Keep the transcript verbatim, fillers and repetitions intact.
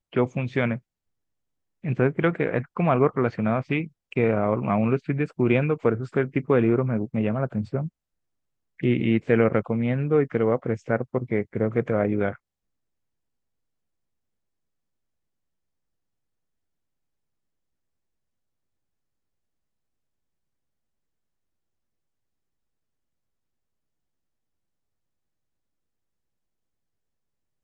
yo funcione. Entonces creo que es como algo relacionado así, que aún, aún lo estoy descubriendo, por eso este tipo de libro me, me llama la atención y, y te lo recomiendo y te lo voy a prestar porque creo que te va a ayudar.